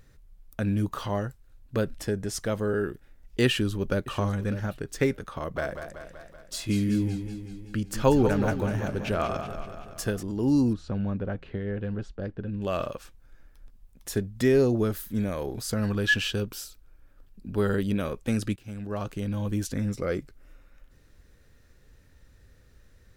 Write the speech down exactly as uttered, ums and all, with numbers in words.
a new car, but to discover issues with that car and then have to take the car back, to be told I'm not going to have a job, to lose someone that I cared and respected and loved, to deal with, you know, certain relationships where, you know, things became rocky and all these things. Like,